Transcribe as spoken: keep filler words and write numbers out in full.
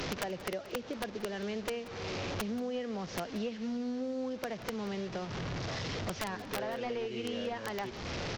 musicales, pero este particularmente es muy hermoso y es muy para este momento. O sea, para darle alegría a la